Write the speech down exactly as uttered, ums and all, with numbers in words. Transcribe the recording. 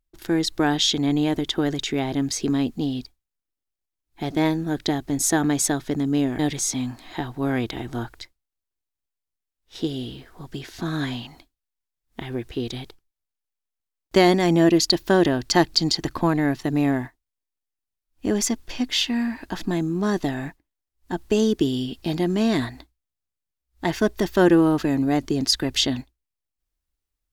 for his brush and any other toiletry items he might need. I then looked up and saw myself in the mirror, noticing how worried I looked. "He will be fine," I repeated. Then I noticed a photo tucked into the corner of the mirror. It was a picture of my mother, a baby, and a man. I flipped the photo over and read the inscription.